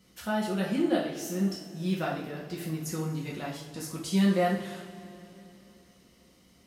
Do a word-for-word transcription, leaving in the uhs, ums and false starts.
Hilfreich oder hinderlich sind jeweilige Definitionen, die wir gleich diskutieren werden.